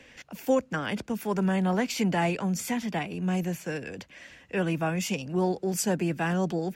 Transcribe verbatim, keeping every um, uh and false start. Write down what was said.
A fortnight before the main election day on Saturday, May the third. Early voting will also be available